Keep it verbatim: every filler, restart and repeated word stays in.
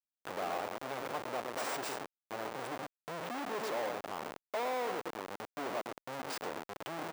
about. We're going to talk about the system. We do this all the time. All the time. We do about the system.